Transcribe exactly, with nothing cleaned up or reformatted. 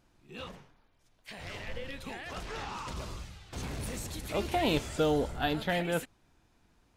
Okay, so I tried this